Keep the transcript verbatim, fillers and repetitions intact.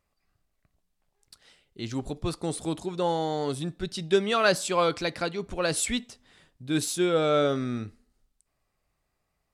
Et je vous propose qu'on se retrouve dans une petite demi-heure là sur euh, Clac Radio pour la suite de ce... Euh